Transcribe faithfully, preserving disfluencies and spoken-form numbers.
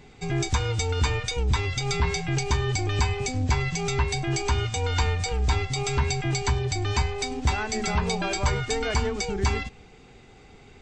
Nani nango baibaiten ga che usuri